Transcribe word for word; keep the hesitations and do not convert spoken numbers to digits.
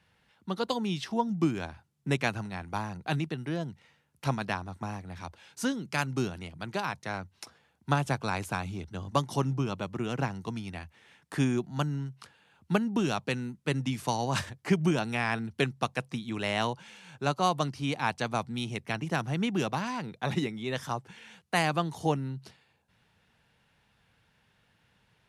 มันก็ต้องมีช่วงเบื่อในการทำงานบ้างอันนี้เป็นเรื่องธรรมดามากๆนะครับซึ่งการเบื่อเนี่ยมันก็อาจจะมาจากหลายสาเหตุเนอะบางคนเบื่อแบบเรื้อรังก็มีนะคือมันมันเบื่อเป็นเป็น default อ่ะคือเบื่องานเป็นปกติอยู่แล้วแล้วก็บางทีอาจจะแบบมีเหตุการณ์ที่ทำให้ไม่เบื่อบ้างอะไรอย่างนี้นะครับแต่บางคน